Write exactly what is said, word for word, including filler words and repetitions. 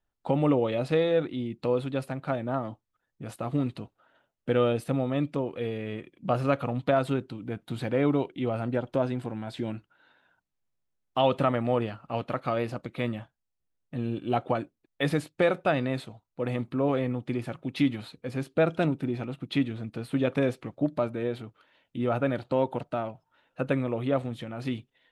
cómo lo voy a hacer y todo eso ya está encadenado, ya está junto. Pero en este momento eh, vas a sacar un pedazo de tu, de tu cerebro y vas a enviar toda esa información a otra memoria, a otra cabeza pequeña, en la cual es experta en eso, por ejemplo, en utilizar cuchillos, es experta en utilizar los cuchillos, entonces tú ya te despreocupas de eso y vas a tener todo cortado. Esa tecnología funciona así.